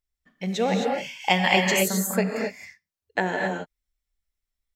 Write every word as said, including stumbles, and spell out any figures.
enjoy. And I just some quick uh,